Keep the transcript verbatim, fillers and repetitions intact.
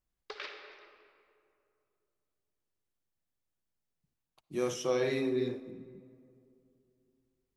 Yo soy